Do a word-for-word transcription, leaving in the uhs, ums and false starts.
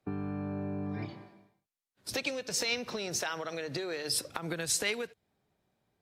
Sticking with the same clean sound, what I'm going to do is I'm going to stay with